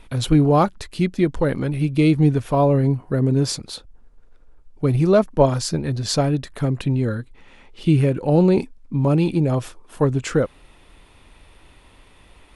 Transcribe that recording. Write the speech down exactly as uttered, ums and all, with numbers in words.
As we walked to keep the appointment, he gave me the following reminiscence. When he left Boston and decided to come to New York, he had only money enough for the trip.